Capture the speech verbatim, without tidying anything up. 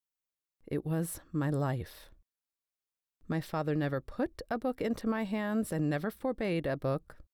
It was my life. My father never put a book into my hands and never forbade a book.